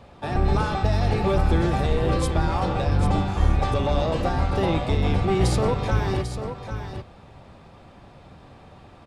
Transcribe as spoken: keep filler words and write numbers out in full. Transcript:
And my daddy with their heads bowed down, the love that they gave me so kind, so kind.